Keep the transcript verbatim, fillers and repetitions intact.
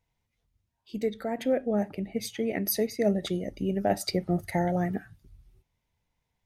He did graduate work in history and sociology at the University of North Carolina.